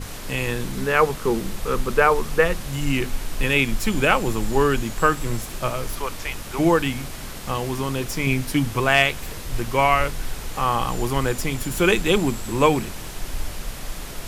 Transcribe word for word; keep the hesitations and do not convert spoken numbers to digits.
and that was cool. Uh, but that was that year in eighty-two. That was a worthy Perkins uh, sort of team. Doherty uh, was on that team too. Black, the guard, uh, was on that team too. So they they was loaded.